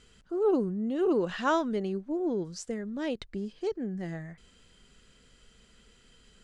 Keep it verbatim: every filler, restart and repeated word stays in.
Who knew how many wolves there might be hidden there?